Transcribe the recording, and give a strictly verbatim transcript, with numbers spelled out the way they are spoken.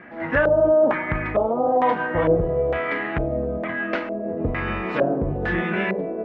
都不想起你，